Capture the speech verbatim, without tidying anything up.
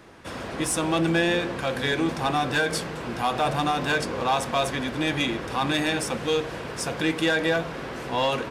इस संबंध में खगरेरू थानाध्यक्ष, धाता थानाध्यक्ष और आसपास के जितने भी थाने हैं सबको सक्रिय किया गया और